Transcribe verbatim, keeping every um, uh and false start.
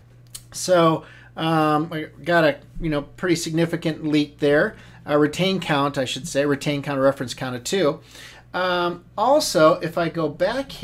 So um, I got a you know pretty significant leak there. A retain count, I should say, retain count, reference count of two. Um, also, if I go back